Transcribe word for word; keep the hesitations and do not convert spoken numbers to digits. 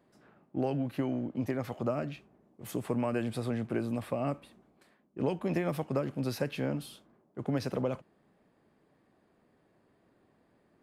logo que eu entrei na faculdade. Eu sou formado em administração de empresas na F A A P. E logo que eu entrei na faculdade, com dezessete anos, eu comecei a trabalhar com